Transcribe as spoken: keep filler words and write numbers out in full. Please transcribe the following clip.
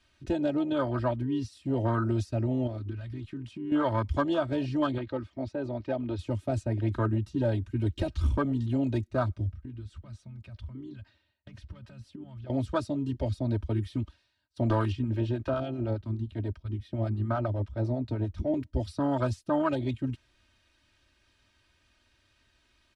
à l'honneur aujourd'hui sur le salon de l'agriculture, première région agricole française en termes de surface agricole utile avec plus de quatre millions d'hectares pour plus de soixante-quatre mille exploitations. Environ soixante-dix pour cent des productions sont d'origine végétale, tandis que les productions animales représentent les trente pour cent restants. L'agriculture